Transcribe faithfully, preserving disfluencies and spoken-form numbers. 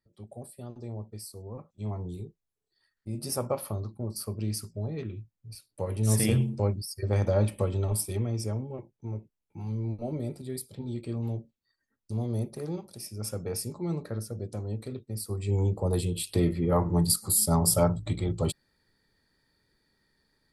Tô confiando em uma pessoa, em um amigo, e desabafando com- sobre isso com ele. Isso pode não ser, Sim, pode ser verdade, pode não ser, mas é uma, uma- um momento de eu exprimir aquilo no, no momento, e ele não precisa saber, assim como eu não quero saber também o que ele pensou de mim quando a gente teve alguma discussão, sabe? O que que ele pode